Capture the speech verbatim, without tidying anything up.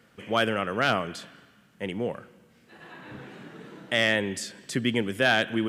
why they're not around anymore. And to begin with that, we would